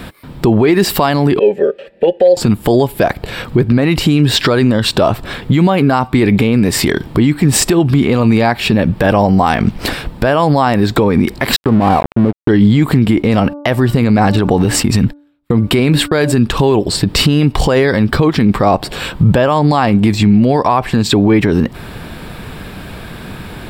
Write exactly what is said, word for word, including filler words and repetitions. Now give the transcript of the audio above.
The wait is finally over. Football's in full effect, with many teams strutting their stuff. You might not be at a game this year, but you can still be in on the action at BetOnline. BetOnline is going the extra mile to make sure you can get in on everything imaginable this season. From game spreads and totals to team, player, and coaching props, BetOnline gives you more options to wager than